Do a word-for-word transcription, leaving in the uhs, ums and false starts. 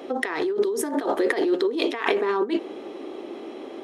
cả yếu tố dân tộc với cả yếu tố hiện đại vào mix